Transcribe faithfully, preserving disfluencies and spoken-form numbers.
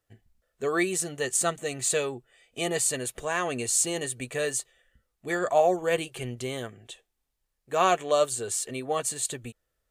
The reason that something so innocent as plowing is sin is because we're already condemned. God loves us, and He wants us to be